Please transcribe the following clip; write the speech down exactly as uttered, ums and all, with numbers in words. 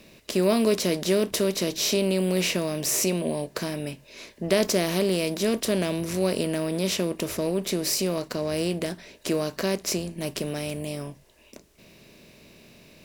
Kiwango cha joto cha chini mwisho wa msimu wa ukame. Data ya hali ya joto na mvua inaonyesha utofauti usio wa kawaida kiwakati na kimaeneo.